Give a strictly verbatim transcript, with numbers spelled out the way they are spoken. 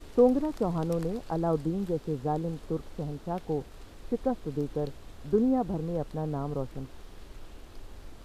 سونگرا چوہانوں نے علاؤالدین جیسے ظالم ترک شہنشاہ کو شکست دے کر دنیا بھر میں اپنا نام روشن کیا۔